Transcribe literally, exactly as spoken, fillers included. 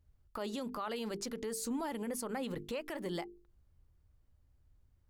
கையும் காலையும் வச்சுக்கிட்டு சும்மா இருங்கன்னு சொன்னா இவர் கேக்குறது இல்ல.